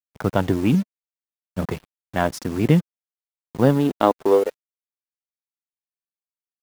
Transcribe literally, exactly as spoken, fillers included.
Click on delete. Okay, now it's deleted. Let me upload